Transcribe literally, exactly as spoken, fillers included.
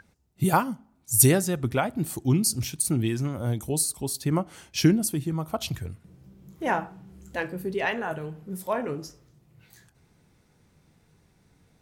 Ja, sehr, sehr begleitend für uns im Schützenwesen. Ein großes, großes Thema. Schön, dass wir hier mal quatschen können. Ja, danke für die Einladung. Wir freuen uns.